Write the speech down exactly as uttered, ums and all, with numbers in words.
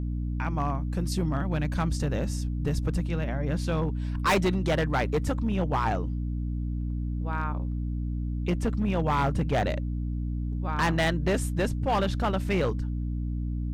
I'm a consumer when it comes to this this particular area, so I didn't get it right. It took me a while. Wow. It took me a while to get it. Wow. And then this this polish color failed.